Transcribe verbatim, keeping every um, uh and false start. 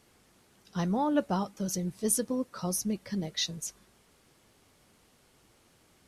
I'm all about those invisible cosmic connections.